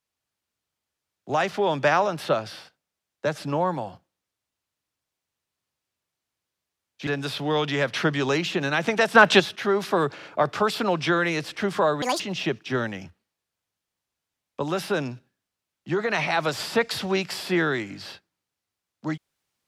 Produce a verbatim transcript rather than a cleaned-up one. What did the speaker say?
Life will imbalance us. That's normal. In this world, you have tribulation. And I think that's not just true for our personal journey, it's true for our relationship journey. But listen, you're going to have a six-week series